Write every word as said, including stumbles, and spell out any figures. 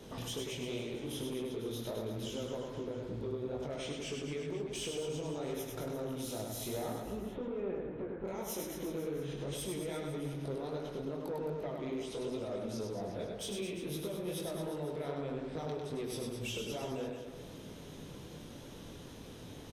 a wcześniej usunięte zostały drzewa, które były na trasie przebiegu. Przełożona jest kanalizacja. I w sumie te prace, które właściwie miały być wykonane w tym roku, one prawie już są zrealizowane. Czyli zgodnie z harmonogramem, nawet nieco wyprzedzane.